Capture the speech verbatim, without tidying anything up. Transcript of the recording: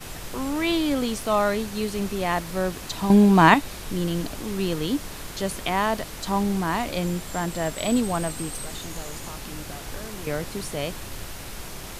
really sorry using the adverb 정말, meaning really. Just add 정말 in front of any one of the expressions I was talking about earlier to say